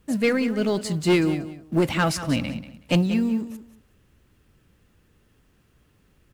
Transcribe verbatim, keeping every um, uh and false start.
has very little to do with house cleaning, and you